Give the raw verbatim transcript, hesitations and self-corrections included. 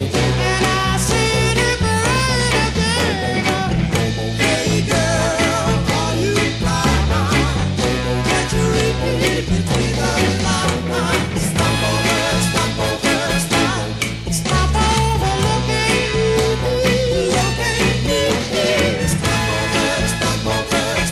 And I see it right again. Hey girl, are you blind? Can't you read me between the lines? Stop over, stop over, stop. Stop over, look at me, look at me. Stop over, stop over.